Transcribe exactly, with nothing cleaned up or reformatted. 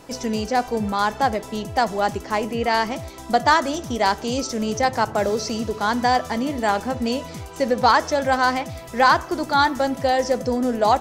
राकेश जुनेजा को मारता व पीटता हुआ दिखाई दे रहा है। बता दें कि राकेश जुनेजा का पड़ोसी दुकानदार अनिल राघव ने से विवाद चल रहा है। रात को दुकान बंद कर जब दोनों लौट